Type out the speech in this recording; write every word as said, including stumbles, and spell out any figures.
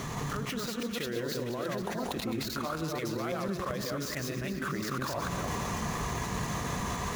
Purchase of materials in larger quantities causes a rise in prices and an increase in cost.